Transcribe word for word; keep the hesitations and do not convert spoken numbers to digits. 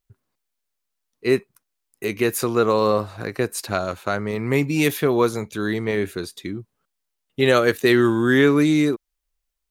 It it gets a little it gets tough. I mean, maybe if it wasn't three, maybe if it was two. You know, if they really